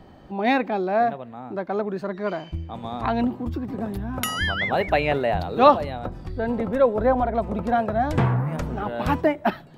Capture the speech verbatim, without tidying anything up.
மயம் இருக்கான்ல இந்த கள்ளக்குடி சரக்கு கடை ஆமா அங்க நின்னு குடிச்சிட்டு இருக்காங்க அந்த மாதிரி பையன் இல்லையா நல்ல பையன் ரெண்டு பேரும் ஒரே மடக்கல குடிக்கறாங்கற நான் பார்த்தேன்